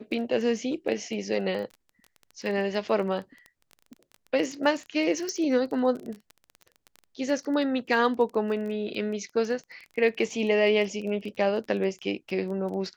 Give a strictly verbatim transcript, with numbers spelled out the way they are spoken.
pintas así, pues sí suena, suena de esa forma. Pues más que eso sí, ¿no? Como quizás como en mi campo, como en mi, en mis cosas, creo que sí le daría el significado tal vez que, que uno busca